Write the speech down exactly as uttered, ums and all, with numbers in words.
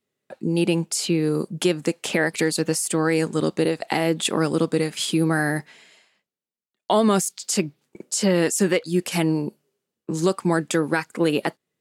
needing to give the characters or the story a little bit of edge or a little bit of humor, almost to to so that you can look more directly at